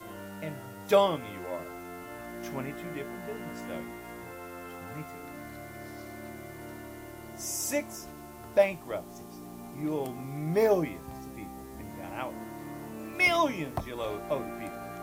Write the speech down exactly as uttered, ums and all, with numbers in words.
and dumb you are. twenty-two different business failures. twenty-two. Six bankruptcies. You owe millions to people, and you got out. Millions you owe to people.